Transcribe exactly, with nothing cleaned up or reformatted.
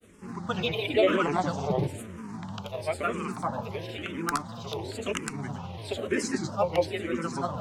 So this is